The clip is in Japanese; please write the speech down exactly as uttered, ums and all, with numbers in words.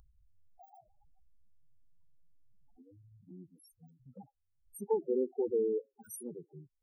いいですね。すごいご旅行で足が出ていて、